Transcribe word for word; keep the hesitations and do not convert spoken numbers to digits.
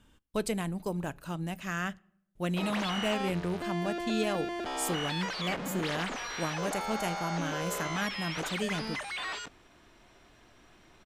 พจนานุกรม ดอท คอม นะคะวันนี้น้องๆได้เรียนรู้คำว่าเที่ยวสวนและเสือหวังว่าจะเข้าใจความหมายสามารถนำไปใช้ได้อย่างถูก